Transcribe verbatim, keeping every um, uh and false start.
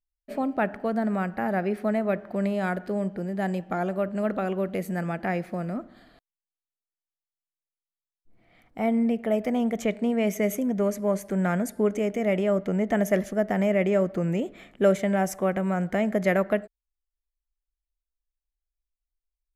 Phone పట్టుకోదనమాట. Ravi ఫోనే పట్టుకొని ఆడుతూ ఉంటుంది. దాన్ని పగలగొట్టిన కూడా పగలగొట్టేసిందనమాట ఐఫోను. అండ్ ఇక్కడైతే నేను ఇంకా చట్నీ వేసేసి ఇంక దోశ పోస్తున్నాను. స్ఫూర్తి అయితే రెడీ అవుతుంది. తన సెల్ఫ్గా తనే రెడీ అవుతుంది. లోషన్ రాసుకోవటం అంతా ఇంకా జడ ఒక్కటి